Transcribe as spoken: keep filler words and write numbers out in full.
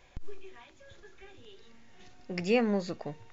где музыку